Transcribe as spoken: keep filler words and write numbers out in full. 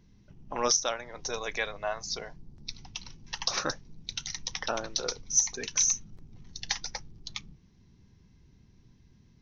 I'm not starting until I get an answer. Kinda sticks.